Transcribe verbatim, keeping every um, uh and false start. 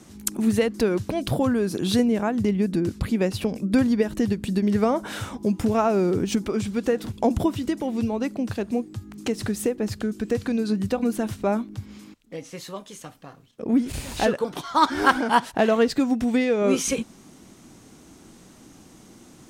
Vous êtes contrôleuse générale des lieux de privation de liberté depuis deux mille vingt. On pourra, euh, je, je peux peut-être en profiter pour vous demander concrètement qu'est-ce que c'est, parce que peut-être que nos auditeurs ne savent pas. C'est souvent qu'ils ne savent pas, oui. Oui. Je Alors, comprends. Alors, est-ce que vous pouvez... Euh... Oui, c'est...